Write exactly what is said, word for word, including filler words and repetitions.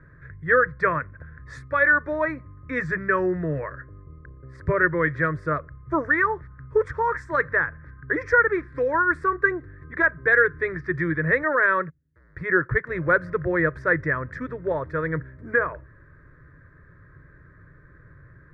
You're done. Spider-Boy is no more. Spider-Boy jumps up. For real? Who talks like that? Are you trying to be Thor or something? You got better things to do than hang around. Peter quickly webs the boy upside down to the wall, telling him, no,